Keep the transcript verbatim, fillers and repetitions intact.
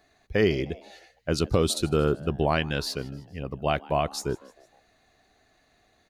paid, as opposed to the the blindness and, you know, the black box that